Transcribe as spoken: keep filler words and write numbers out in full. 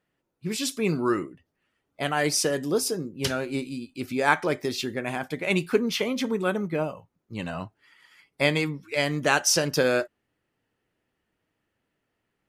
He was just being rude. And I said, listen, you know, if you act like this, you're going to have to go. And he couldn't change, and we let him go, you know. And it, and that sent a